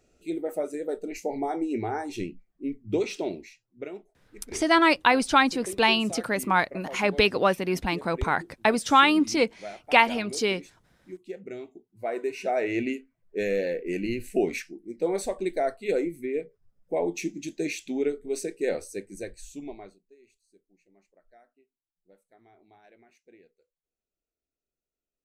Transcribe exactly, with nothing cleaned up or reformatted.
O que ele vai fazer? Vai transformar a minha imagem em dois tons, branco. So then I, I was trying to explain to Chris Martin how big it was that he was playing Croke Park. I was trying to get him to... E o que é branco vai deixar ele, é, ele fosco. Então é só clicar aqui, ó, e ver qual o tipo de textura que você quer. Se você quiser que suma mais o texto, você puxa mais para cá, que vai ficar uma, uma área mais preta.